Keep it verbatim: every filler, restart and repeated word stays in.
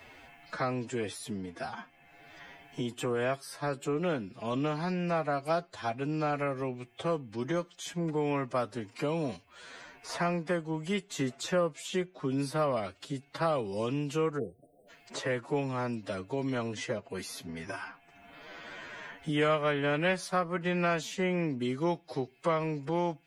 강조했습니다. 이 조약 사조는 어느 한 나라가 다른 나라로부터 무력 침공을 받을 경우 상대국이 지체 없이 군사와 기타 원조를 제공한다고 명시하고 있습니다. 이와 관련해 사브리나 싱 미국 국방부